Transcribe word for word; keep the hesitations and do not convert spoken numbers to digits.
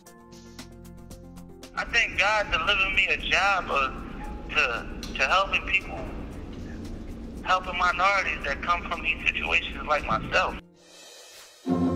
I think God delivered me a job of, to to helping people, helping minorities that come from these situations like myself.